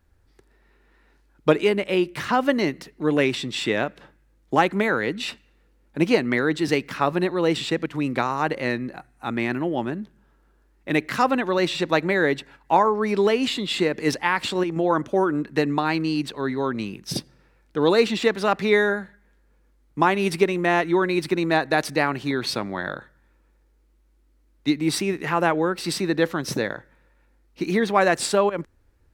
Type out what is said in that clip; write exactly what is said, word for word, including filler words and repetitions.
But in a covenant relationship, like marriage, and again, marriage is a covenant relationship between God and a man and a woman. In a covenant relationship like marriage, our relationship is actually more important than my needs or your needs. The relationship is up here, my needs getting met, your needs getting met, that's down here somewhere. Do you see how that works? You see the difference there? Here's why that's so important.